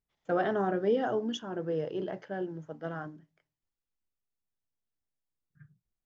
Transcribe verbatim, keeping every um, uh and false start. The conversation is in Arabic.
سواء عربية أو مش عربية، ايه الأكلة المفضلة عندك؟